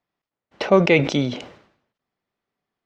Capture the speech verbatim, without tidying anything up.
Togagi